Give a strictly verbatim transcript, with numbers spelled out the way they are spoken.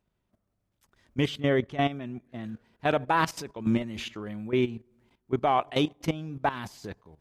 Missionary came and, and had a bicycle ministry, and we we bought eighteen bicycles.